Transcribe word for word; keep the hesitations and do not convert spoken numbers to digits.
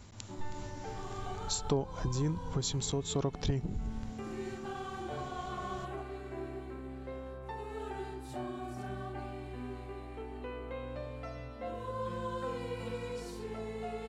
сто один восемьсот сорок три.